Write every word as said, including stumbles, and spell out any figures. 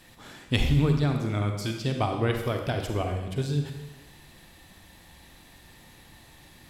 也因为这样子呢，直接把 red flag 带出来，就是